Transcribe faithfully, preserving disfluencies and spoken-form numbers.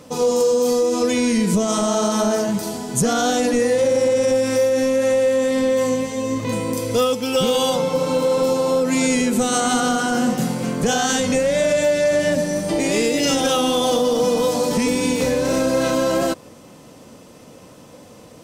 Glorify thy name. Oh, glorify thy name in all the earth.